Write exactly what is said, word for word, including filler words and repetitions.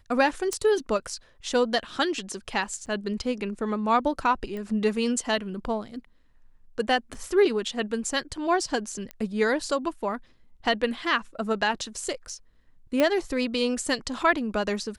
A reference to his books showed that hundreds of casts had been taken from a marble copy of Devine's Head of Napoleon, but that the three which had been sent to Morse Hudson a year or so before had been half of a batch of six, the other three being sent to Harding Brothers of